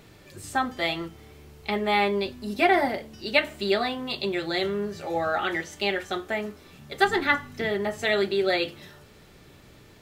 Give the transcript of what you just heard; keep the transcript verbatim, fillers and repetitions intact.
something, and then you get a you get a feeling in your limbs or on your skin or something. It doesn't have to necessarily be like,